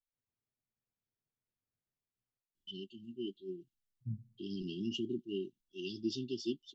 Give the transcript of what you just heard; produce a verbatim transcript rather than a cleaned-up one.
Nosotros, ¿no? Que, que, que generamos nosotros, pues ellos dicen que sí, pues,